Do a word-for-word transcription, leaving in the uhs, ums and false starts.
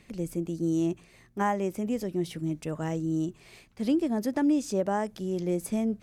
Listen the yin, nga listen the so yung shung joga yin. The ring can do tamni sheba ki listen